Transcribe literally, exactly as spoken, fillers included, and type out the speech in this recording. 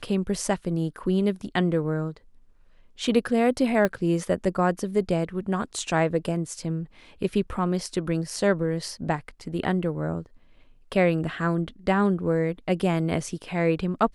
came Persephone, queen of the underworld. She declared to Heracles that the gods of the dead would not strive against him if he promised to bring Cerberus back to the underworld, carrying the hound downward again as he carried him up